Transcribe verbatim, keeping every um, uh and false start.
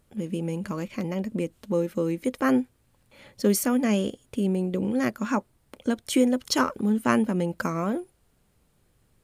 bởi vì mình có cái khả năng đặc biệt với với viết văn. Rồi sau này thì mình đúng là có học lớp chuyên, lớp chọn môn văn và mình có